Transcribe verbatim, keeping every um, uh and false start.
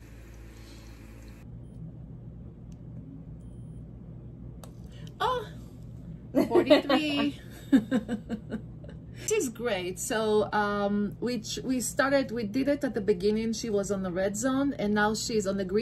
Oh, forty-three. This is great. So um, we, we started, we did it at the beginning. She was on the red zone, and now she's on the green.